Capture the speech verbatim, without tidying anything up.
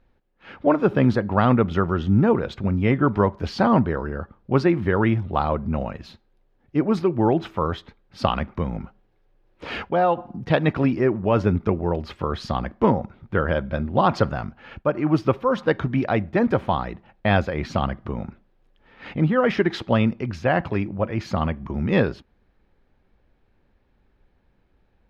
One of the things that ground observers noticed when Yeager broke the sound barrier was a very loud noise. It was the world's first sonic boom. Well, technically it wasn't the world's first sonic boom. There have been lots of them, but it was the first that could be identified as a sonic boom. And here I should explain exactly what a sonic boom is.